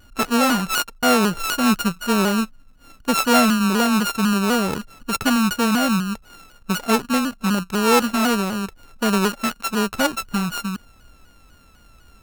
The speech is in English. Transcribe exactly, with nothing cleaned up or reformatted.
At last, oh, sight of joy! The flame, the longest in the world, was coming to an end, was opening on a broad high road where there was actual coach passing.